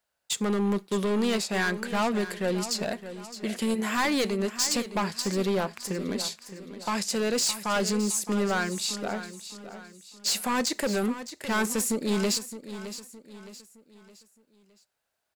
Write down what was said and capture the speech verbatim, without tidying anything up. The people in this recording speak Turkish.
Düşmanın mutluluğunu yaşayan kral ve kraliçe, ülkenin her yerine çiçek bahçeleri yaptırmış, bahçelere şifacının ismini vermişler. Şifacı kadın, prensesin iyileşmesini